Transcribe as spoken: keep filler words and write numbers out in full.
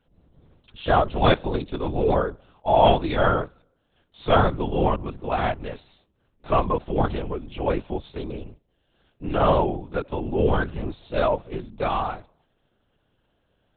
Shout joyfully to the Lord, all the earth. Serve the Lord with gladness. Come before him with joyful singing. Know that the Lord himself is God.